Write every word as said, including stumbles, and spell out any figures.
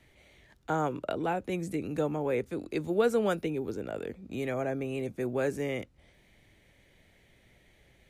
Um, a lot of things didn't go my way. If it, if it wasn't one thing, it was another. You know what I mean? If it wasn't